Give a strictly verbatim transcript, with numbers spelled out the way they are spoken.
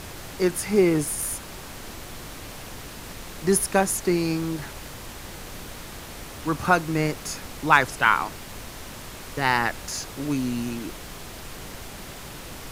it's his disgusting, repugnant lifestyle that we